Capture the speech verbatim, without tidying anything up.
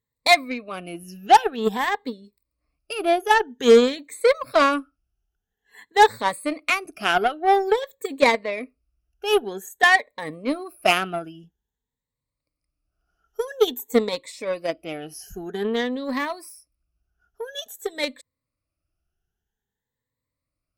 Everyone is very happy. It is a big simcha. The chassan and kala will live together. They will start a new family. Who needs to make sure that there is food in their new house? Who needs to make